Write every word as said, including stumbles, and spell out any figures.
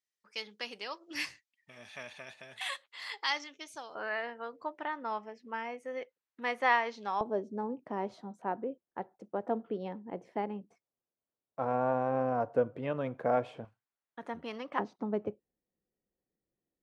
Porque a gente perdeu. A gente pensou: "Eh, vamos comprar novas", mas e mas as novas não encaixam, sabe. A tipo, a tampinha é diferente. Ah, a tampinha não encaixa. A tampinha não encaixa, então vai ter